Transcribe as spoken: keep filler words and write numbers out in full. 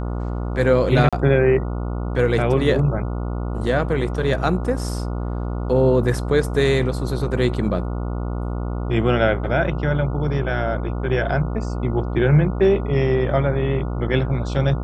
Pero la, pero la historia, ya, pero la historia antes o después de los sucesos de Breaking Bad. Y bueno, la verdad es que habla un poco de la, la historia antes y posteriormente eh, habla de lo que es la formación